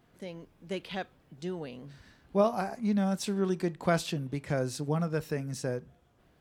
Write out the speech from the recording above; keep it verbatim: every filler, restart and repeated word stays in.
thing they kept doing? Well, uh, you know, it's a really good question, because one of the things that